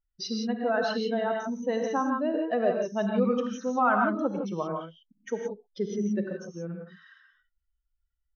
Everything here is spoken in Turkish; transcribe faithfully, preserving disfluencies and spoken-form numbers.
Şimdi ne kadar şehir hayatını sevsem de evet hani yorucu kısmı var mı? Tabii ki var. Çok kesinlikle katılıyorum.